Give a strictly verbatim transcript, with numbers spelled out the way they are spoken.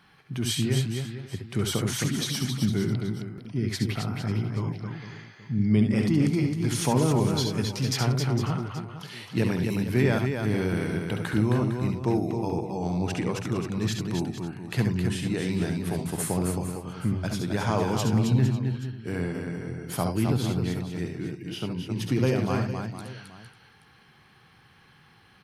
Du siger, at du har solgt firs tusind bøger i eksemplarer af en bog. Men er det ikke the followers af de tanker, du har? Jamen, jamen hver, øh, der køber en bog, og, og måske også køber den næste bog, kan man jo sige, er en eller anden form for follower. Hmm. Altså, jeg har jo også mine øh, favoritter, som, jeg, øh, som inspirerer mig.